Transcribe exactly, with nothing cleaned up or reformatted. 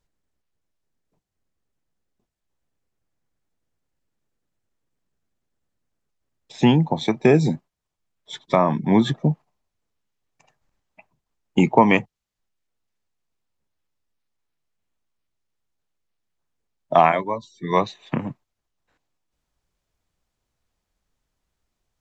Sim, com certeza. Escutar música e comer. Ah, eu gosto, eu gosto.